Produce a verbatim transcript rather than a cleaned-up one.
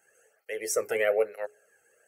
maybe something I wouldn't